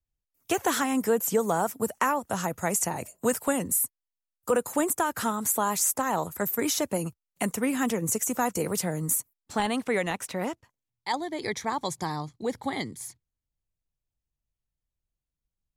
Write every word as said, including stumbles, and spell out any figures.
Get the high-end goods you'll love without the high price tag with Quince. Go to quince.com slash style for free shipping and three sixty-five day returns. Planning for your next trip? Elevate your travel style with Quince.